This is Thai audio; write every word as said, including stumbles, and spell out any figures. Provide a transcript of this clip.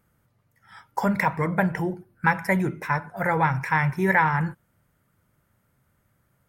คนขับรถบรรทุกมักจะหยุดพักระหว่างทางที่ร้าน